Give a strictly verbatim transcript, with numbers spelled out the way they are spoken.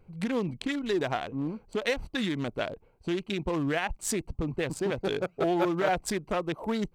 grundkul i det här. Mm. Så efter gymmet där så gick jag in på ratsit punkt se vet du. Och Ratsit hade skit